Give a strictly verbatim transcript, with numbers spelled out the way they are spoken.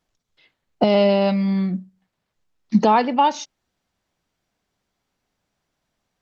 Ee, Galiba